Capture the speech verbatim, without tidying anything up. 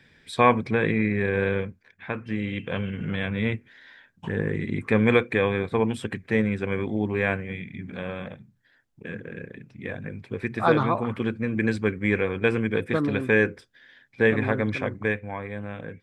صعب تلاقي آه، حد يبقى م- يعني ايه، آه، يكملك او يعتبر نصك التاني زي ما بيقولوا، يعني يبقى آه، يعني تبقى في اتفاق انا بينكم ه... انتوا الاتنين بنسبة كبيرة. لازم يبقى في تمام. اختلافات، تلاقي في حاجة تمام مش تمام عاجباك معينة.